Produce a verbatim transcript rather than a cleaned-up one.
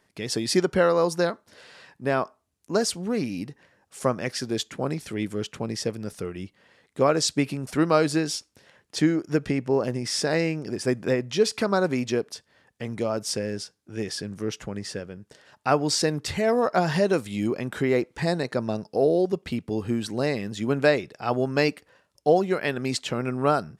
Okay, so you see the parallels there? Now, let's read from Exodus twenty-three, verse twenty-seven to thirty. God is speaking through Moses to the people, and he's saying this. They, they had just come out of Egypt, and God says this in verse twenty-seven. I will send terror ahead of you and create panic among all the people whose lands you invade. I will make all your enemies turn and run.